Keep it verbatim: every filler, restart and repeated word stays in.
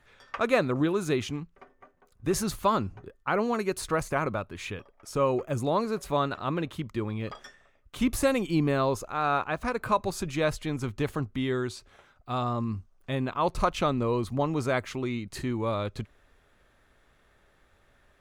Again, the realization, this is fun. I don't want to get stressed out about this shit. So as long as it's fun, I'm going to keep doing it. Keep sending emails. Uh, I've had a couple suggestions of different beers, um, and I'll touch on those. One was actually to uh, to